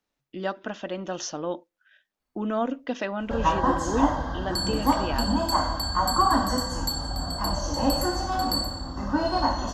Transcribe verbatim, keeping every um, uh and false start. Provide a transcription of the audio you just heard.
Lloc preferent del saló, honor que feuen rogir d'orgull l'antiga criada.